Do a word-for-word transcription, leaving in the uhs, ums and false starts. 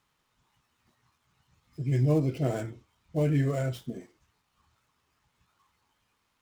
If you know the time, why do you ask me?